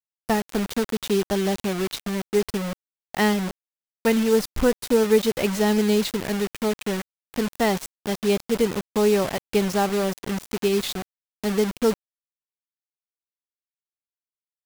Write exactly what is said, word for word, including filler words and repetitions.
back from Turkey the letter which he had written, and, when he was put to a rigid examination under torture, confessed that he had hidden Okoyo at Genzaburō's instigation, and then killed